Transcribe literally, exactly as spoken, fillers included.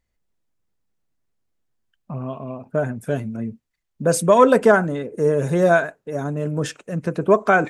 اه اه فاهم فاهم ايوه. بس بقول لك يعني، آه، هي يعني المشك... انت تتوقع